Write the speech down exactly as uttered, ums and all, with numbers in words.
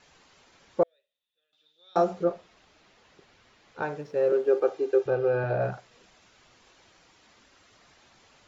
Poi ne aggiungo altro, anche se ero già partito per